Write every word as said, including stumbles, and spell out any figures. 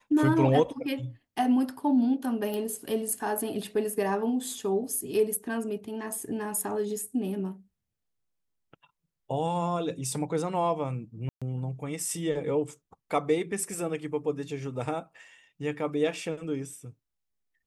Fui por Não, um é outro porque caminho. é muito comum também. Eles, eles fazem, tipo, eles gravam os shows e eles transmitem nas, nas salas de cinema. Olha, isso é uma coisa nova, não, não conhecia. Eu acabei pesquisando aqui para poder te ajudar e acabei achando isso.